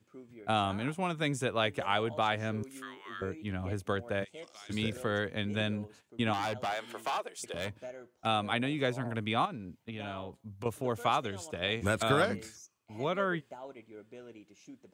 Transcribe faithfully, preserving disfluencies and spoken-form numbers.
Um, and it was one of the things that like I would buy him for, you know, his birthday, me for, and then, you know, I'd buy him for Father's Day. Um, I know you guys aren't going to be on, you know, before Father's Day. That's correct. Um, what are